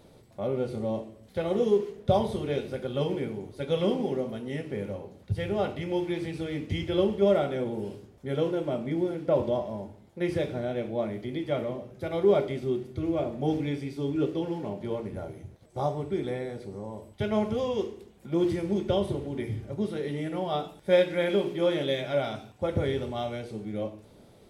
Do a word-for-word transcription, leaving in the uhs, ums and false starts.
ဘာလို့လဲဆိုတော့ကျွန်တော်တို့တောင်းဆိုတဲ့စကားလုံးတွေကိုစကားလုံးကိုတော့မငင်းပယ်တော့ဘူးတစ်ချိန်တော့ဒီမိုကရေစီဆိုရင်ဒီတလုံးပြောတာနဲ့ဟိုမျိုးလုံးထဲမှာမိဝင်းတောက်သွားအောင်နှိမ့်ဆက်ခံရတဲ့ဘဝတွေဒီနေ့ကျတော့ကျွန်တော်တို့ကဒီဆိုသူတို့ကမိုကရေစီဆိုပြီးတော့သုံးလုံးတောင်ပြောနေကြပြီဘာကိုတွေ့လဲဆိုတော့ကျွန်တော်တို့လိုချင်မှုတောင်းဆိုမှုတွေအခုဆိုအရင်တော့က Federal လို့ပြောရင်လည်းအဲ့ဒါခွဲထွက်ရေးသမားပဲဆိုပြီးတော့